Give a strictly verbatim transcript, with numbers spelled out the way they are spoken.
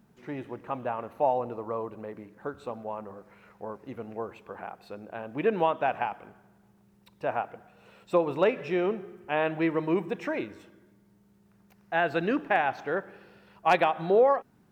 trees would come down and fall into the road and maybe hurt someone, or or even worse perhaps. And, and we didn't want that happen to happen. So it was late June, and we removed the trees. As a new pastor, I got more